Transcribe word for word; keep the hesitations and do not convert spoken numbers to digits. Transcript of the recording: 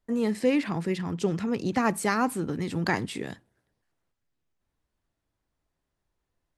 念非常非常重，他们一大家子的那种感觉。